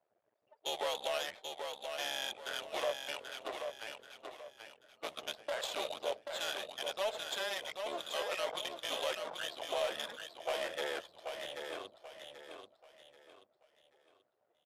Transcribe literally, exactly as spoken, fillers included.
over life, over life, and, and what I feel, what I feel, what I feel. But the misconception was off the chain, and it's off the chain because I, and I really feel like the reason why, the reason why you have, why you have.